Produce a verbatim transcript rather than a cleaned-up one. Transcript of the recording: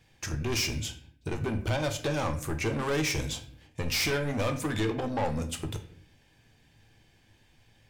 Traditions that have been passed down for generations and sharing unforgettable moments with the